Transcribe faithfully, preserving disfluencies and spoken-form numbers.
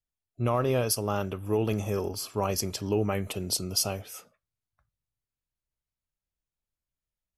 Narnia is a land of rolling hills rising to low mountains in the south.